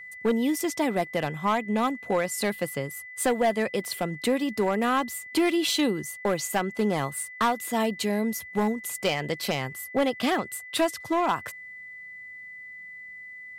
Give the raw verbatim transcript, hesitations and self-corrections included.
when used is directed on hard, non-porous surfaces. So whether it's from dirty doorknobs, dirty shoes, or something else, outside germs won't stand a chance. When it counts, trust Clorox.